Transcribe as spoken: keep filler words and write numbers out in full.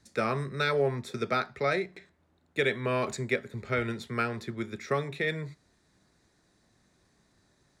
Done. Now on to the back plate. Get it marked and get the components mounted with the trunk in.